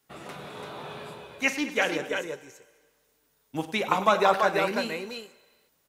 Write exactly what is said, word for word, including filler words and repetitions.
कैसी प्यारी हदीस है। मुफ्ती अहमद यार का नईमी